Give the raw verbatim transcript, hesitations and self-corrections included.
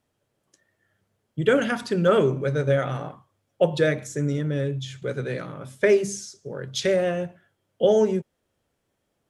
You don't have to know whether there are objects in the image, whether they are a face or a chair. All you